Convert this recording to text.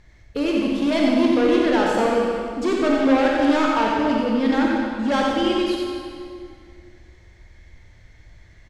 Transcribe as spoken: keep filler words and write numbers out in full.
एह् दिक्खियै मिगी बड़ी निराशा होई जे बंगलौर दियां आटो यूनियनां यात्रियें दी